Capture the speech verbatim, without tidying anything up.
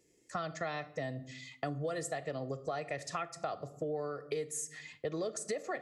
contract and and what is that going to look like? I've talked about before, it's it looks different